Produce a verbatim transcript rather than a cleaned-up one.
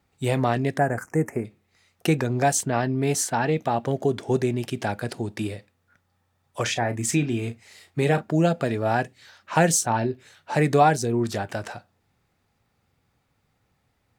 यह मान्यता रखते थे कि गंगा स्नान में सारे पापों को धो देने की ताकत होती है, और शायद इसीलिए मेरा पूरा परिवार हर साल हरिद्वार ज़रूर जाता था।